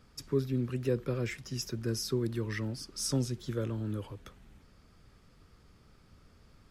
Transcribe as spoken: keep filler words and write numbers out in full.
Il dispose d'une brigade parachutiste d'assaut et d'urgence sans équivalent en Europe.